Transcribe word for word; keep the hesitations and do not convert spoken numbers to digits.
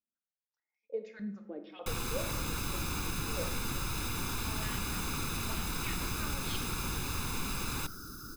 in terms of like how they work.